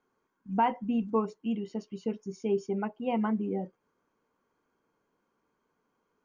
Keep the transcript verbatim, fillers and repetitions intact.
Bat bi bost hiru zazpi zortzi sei zenbakia eman didat.